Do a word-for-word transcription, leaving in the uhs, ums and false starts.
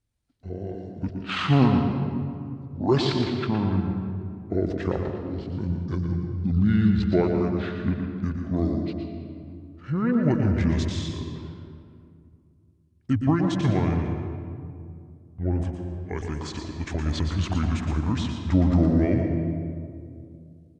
uh, the churn, restless churning of capitalism and, and the means by which it, it grows. Hearing what you just said, it brings to mind one of, I think, still the twentieth century's greatest writers, George Orwell.